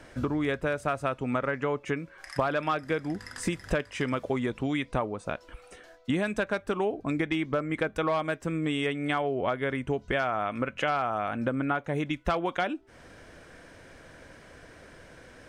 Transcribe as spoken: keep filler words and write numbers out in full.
ድሩ የተሳሳቱ መረጃዎችን ባለማገዱ ሲተች መቆየቱ ይታወሳል። ይህን ተከትሎ እንግዲህ በሚቀጥለው አመትም የኛው አገር ኢትዮጵያ ምርጫ እንደምናካሄድ ይታወቃል።